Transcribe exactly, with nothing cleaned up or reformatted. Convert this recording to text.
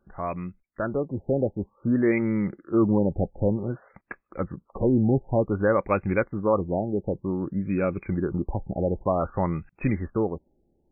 haben, dann denke ich schon, dass das Ceiling irgendwo in der Top Ten ist. Also Curry muss heute selber abreißen wie letzte Saison, das sagen wir jetzt halt so easy, ja, wird schon wieder irgendwie passen, aber das war ja schon ziemlich historisch.